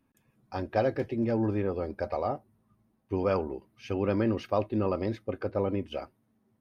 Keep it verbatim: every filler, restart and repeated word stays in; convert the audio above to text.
Encara que tingueu l'ordinador en català, proveu-lo, segurament us faltin elements per catalanitzar.